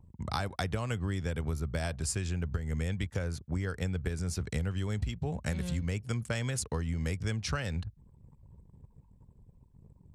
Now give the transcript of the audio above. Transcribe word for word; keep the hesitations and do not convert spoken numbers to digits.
I, I don't agree that it was a bad decision to bring him in because we are in the business of interviewing people. And mm-hmm. if you make them famous or you make them trend,